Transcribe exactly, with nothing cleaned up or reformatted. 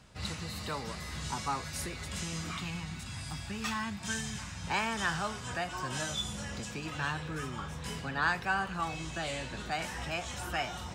to the store. I bought sixteen cans of feline food, and I hope that's enough to feed my brood. When I got home there, the fat cat sat